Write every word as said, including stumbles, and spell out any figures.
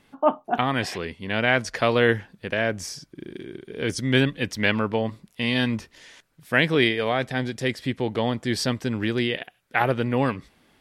Honestly, you know, it adds color. It adds, it's mem- it's memorable. And frankly, a lot of times it takes people going through something really out of the norm.